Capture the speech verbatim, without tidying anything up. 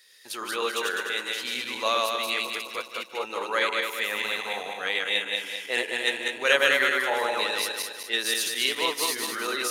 is a realtor, and he loves being able to put people in the right family home, right? And, and, and, and whatever your calling is, is to be able to really